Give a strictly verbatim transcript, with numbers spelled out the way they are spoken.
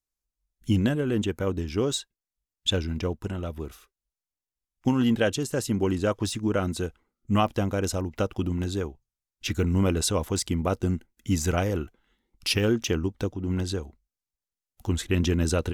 Inelele începeau de jos și ajungeau până la vârf. Unul dintre acestea simboliza cu siguranță noaptea în care s-a luptat cu Dumnezeu și când numele său a fost schimbat în Israel, cel ce luptă cu Dumnezeu. Cum scrie în Geneza